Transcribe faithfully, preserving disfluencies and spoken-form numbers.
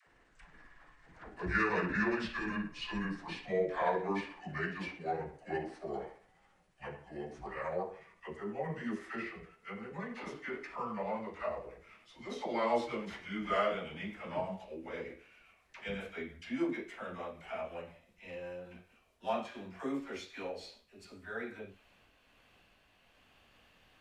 Again, ideally suited, suited for small paddlers who may just want to go out for a, want to go out for an hour, but they want to be efficient, and they might just get turned on to paddling. So this allows them to do that in an economical way. And if they do get turned on paddling and want to improve their skills, it's a very good